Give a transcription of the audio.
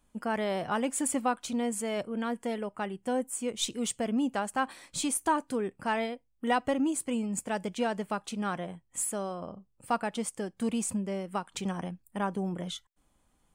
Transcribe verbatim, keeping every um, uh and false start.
în care aleg să se vaccineze în alte localități și își permit asta, și statul care le-a permis prin strategia de vaccinare să facă acest turism de vaccinare. Radu Umbreș.